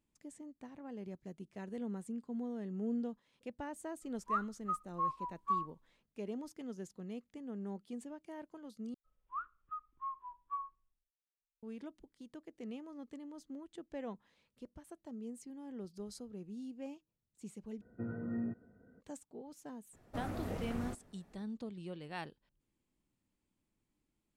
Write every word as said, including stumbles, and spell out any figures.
que sentar, Valeria, a platicar de lo más incómodo del mundo. ¿Qué pasa si nos quedamos en estado vegetativo? ¿Queremos que nos desconecten o no? ¿Quién se va a quedar con los niños? Huir lo poquito que tenemos, no tenemos mucho, pero ¿qué pasa también si uno de los dos sobrevive? Si se vuelve tantas cosas. Tantos temas y tanto lío legal.